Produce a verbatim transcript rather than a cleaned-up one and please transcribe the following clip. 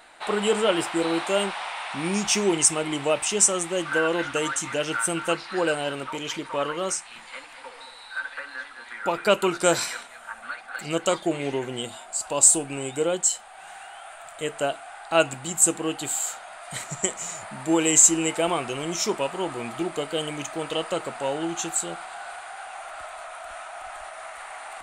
продержались первый тайм. Ничего не смогли вообще создать, до ворот дойти. Даже центр поля, наверное, перешли пару раз. Пока только на таком уровне способны играть. Это отбиться против более сильной команды. Но ничего, попробуем. Вдруг какая-нибудь контратака получится.